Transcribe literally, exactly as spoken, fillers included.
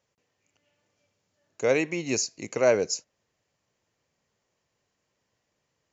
карибидис и кравец